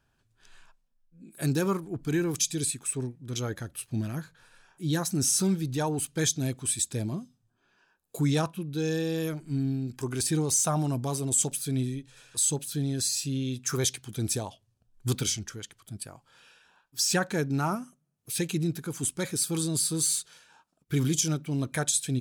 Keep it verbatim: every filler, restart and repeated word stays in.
Endeavor оперира в четирийсет и кусур държави, както споменах. И аз не съм видял успешна екосистема, която да е м- прогресирала само на база на собствени, собствения си човешки потенциал. Вътрешен човешки потенциал. Всяка една, всеки един такъв успех е свързан с привличането на качествени